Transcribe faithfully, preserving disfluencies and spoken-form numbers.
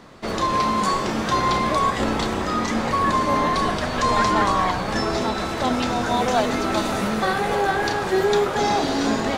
深みのあるある近く